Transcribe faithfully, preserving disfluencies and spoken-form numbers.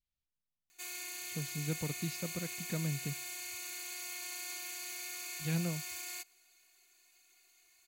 Pues es deportista prácticamente. Ya no.